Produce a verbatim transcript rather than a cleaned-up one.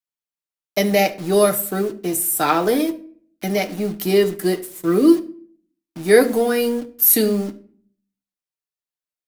and that your fruit is solid and that you give good fruit, you're going to